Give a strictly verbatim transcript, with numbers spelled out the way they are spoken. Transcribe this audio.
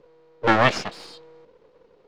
Mauritius